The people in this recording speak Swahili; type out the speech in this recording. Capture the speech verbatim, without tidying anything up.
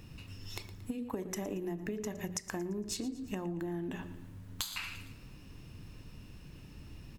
Ikweta inapita katika nchi ya Uganda.